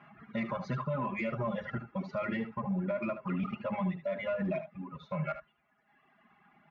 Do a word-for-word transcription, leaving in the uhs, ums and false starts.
El Consejo de Gobierno es responsable de formular la política monetaria de la Eurozona.